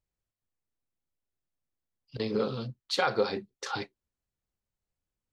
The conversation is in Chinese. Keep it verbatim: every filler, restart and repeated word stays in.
那个价格还还